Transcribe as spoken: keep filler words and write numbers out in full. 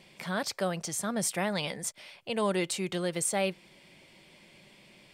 cut going to some Australians in order to deliver safe